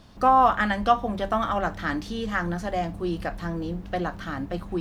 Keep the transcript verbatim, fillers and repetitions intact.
ก็อันนั้นก็คงจะต้องเอาหลักฐานที่ทางนักแสดงคุยกับทางนี้เป็นหลักฐานไปคุย